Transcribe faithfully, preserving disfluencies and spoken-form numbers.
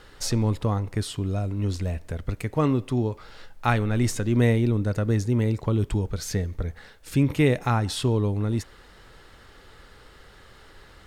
molto anche sulla newsletter, perché quando tu hai una lista di mail, un database di mail, quello è tuo per sempre. Finché hai solo una lista